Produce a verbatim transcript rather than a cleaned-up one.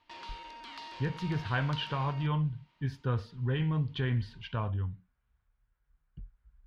Jetziges Heimatstadion ist das Raymond James Stadium.